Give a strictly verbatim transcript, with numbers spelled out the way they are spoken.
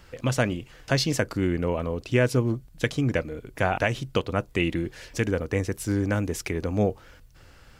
まさに最新作のあの Tears of the Kingdom が大ヒットとなっているゼルダの伝説なんですけれども、